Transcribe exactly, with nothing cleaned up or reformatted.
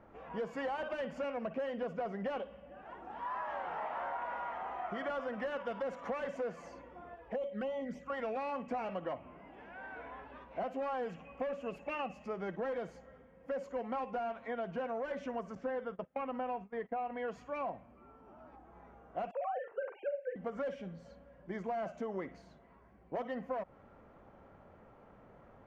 You see, I think Senator McCain just doesn't get it. He doesn't get that this crisis hit Main Street a long time ago. That's why his first response to the greatest fiscal meltdown in a generation was to say that the fundamentals of the economy are strong. That's positions these last two weeks. Looking for